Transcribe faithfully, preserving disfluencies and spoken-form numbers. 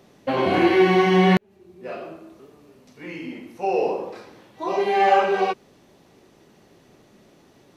Yeah. Three, four.